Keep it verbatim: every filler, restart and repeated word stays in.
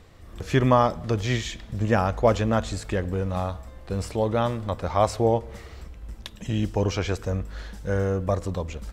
Firma do dziś dnia kładzie nacisk jakby na ten slogan, na to hasło i porusza się z tym bardzo dobrze.